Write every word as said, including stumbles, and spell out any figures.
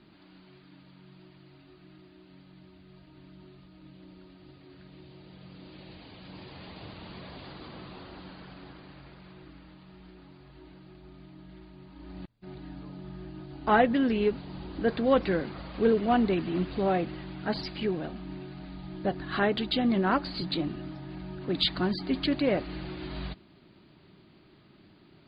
I believe that water will one day be employed as fuel, that hydrogen and oxygen, which constitute it,